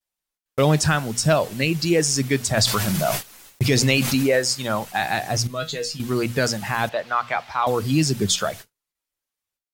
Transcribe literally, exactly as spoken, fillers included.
But only time will tell. Nate Diaz is a good test for him, though. Because Nate Diaz, you know, a- as much as he really doesn't have that knockout power, he is a good striker.